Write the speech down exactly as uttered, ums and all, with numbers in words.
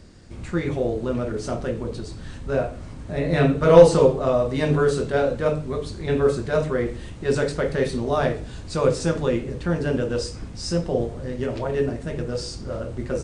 tree hole limit or something, which is that. And but also uh, the inverse of de death, whoops, inverse of death rate is expectation of life. So it's simply it turns into this simple. You know, why didn't I think of this? Uh, because